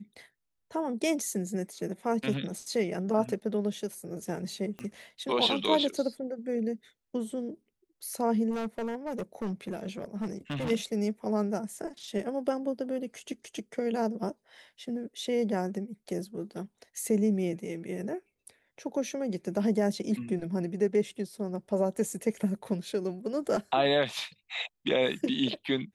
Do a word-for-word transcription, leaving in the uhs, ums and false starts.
Tamam, gençsiniz neticede, fark Hı hı. etmez şey yani, Hı hı. Dağtepe dolaşırsınız yani, şey değil. Şimdi o Dolaşırız Antalya dolaşırız. tarafında böyle uzun sahiller falan var ya, kum plaj var. Hani Hı hı. güneşleneyim falan dersen şey, ama ben burada böyle küçük küçük köyler var. Şimdi şeye geldim ilk kez burada. Selimiye diye bir yere. Çok hoşuma gitti. Daha gerçi Hı ilk hı. günüm, hani bir de beş gün sonra pazartesi tekrar konuşalım bunu da. Aynen evet. Yani bir ilk gün